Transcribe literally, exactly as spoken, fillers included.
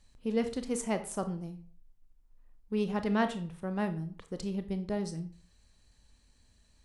He lifted his head suddenly. We had imagined for a moment that he had been dozing.